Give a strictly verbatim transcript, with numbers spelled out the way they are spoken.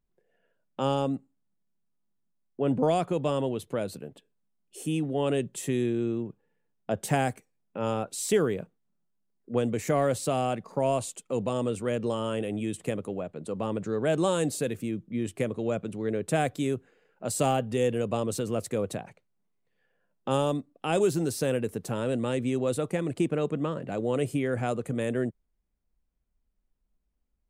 Um, when Barack Obama was president, he wanted to attack uh, Syria when Bashar Assad crossed Obama's red line and used chemical weapons. Obama drew a red line, said, if you use chemical weapons, we're going to attack you. Assad did, and Obama says, let's go attack. Um, I was in the Senate at the time, and my view was, okay, I'm going to keep an open mind. I want to hear how the commander in